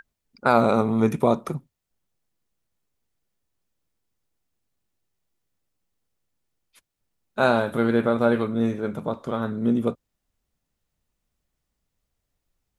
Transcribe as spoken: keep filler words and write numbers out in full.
Ah, ventiquattro. Eh, preferirei parlare col mio di trentaquattro anni. Il mio di